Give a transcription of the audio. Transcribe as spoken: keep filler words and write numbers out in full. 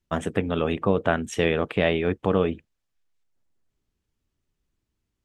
avance tecnológico tan severo que hay hoy por hoy.